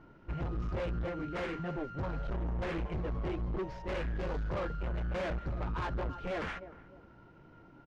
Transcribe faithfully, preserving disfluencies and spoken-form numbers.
Now we stay aerated, number one killer rated in the big blue stack, get a bird in the air, but I don't care.